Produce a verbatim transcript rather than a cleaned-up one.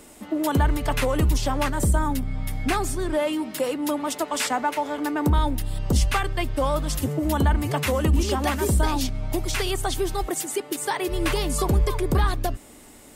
Um alarme católico chama a nação. Não zerei o game, mas estou com a chave a correr na minha mão. Despertei todos, tipo um alarme católico chama a nação. Conquistei essas vezes, não preciso pensar em ninguém. Sou muito equilibrada.